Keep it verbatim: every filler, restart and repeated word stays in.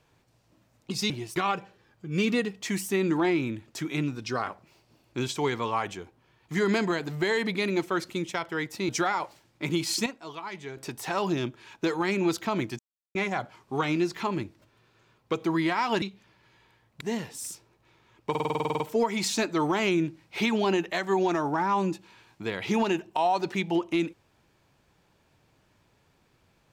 You see, God needed to send rain to end the drought. In the story of Elijah. If you remember at the very beginning of First Kings chapter eighteen, drought, and he sent Elijah to tell him that rain was coming, to tell Ahab, rain is coming. But the reality is this. Before he sent the rain, he wanted everyone around there. He wanted all the people in